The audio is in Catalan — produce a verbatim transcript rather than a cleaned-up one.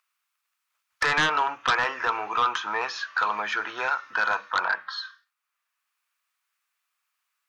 Tenen un parell de mugrons més que la majoria de ratpenats.